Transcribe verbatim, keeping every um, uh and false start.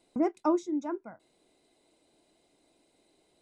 Ripped ocean jumper.